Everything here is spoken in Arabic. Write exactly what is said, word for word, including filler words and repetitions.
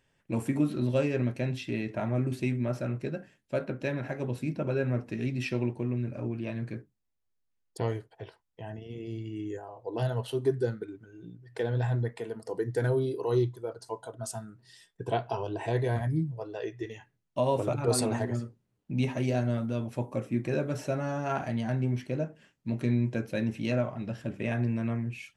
لو في جزء صغير ما كانش اتعمل له سيف مثلا كده، فانت بتعمل حاجه بسيطه بدل ما بتعيد الشغل كله من الاول يعني وكده. طيب حلو يعني. والله انا مبسوط جدا بال- بال- بالكلام اللي احنا بنتكلمه. طب انت ناوي قريب كده بتفكر مثلا تترقى ولا حاجه يعني، ولا ايه الدنيا؟ اه ولا بتبص على حاجه؟ فعلا. دي حقيقة أنا ده بفكر فيه كده، بس أنا يعني عندي مشكلة ممكن أنت تساعدني فيها لو عندك خلفية، يعني إن أنا مش